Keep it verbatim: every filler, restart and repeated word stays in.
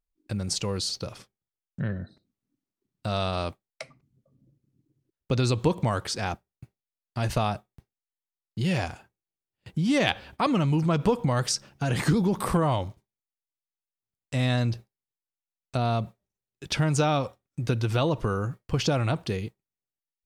and then stores stuff. Mm. Uh, but there's a bookmarks app. I thought, yeah, yeah, I'm going to move my bookmarks out of Google Chrome. And uh, it turns out the developer pushed out an update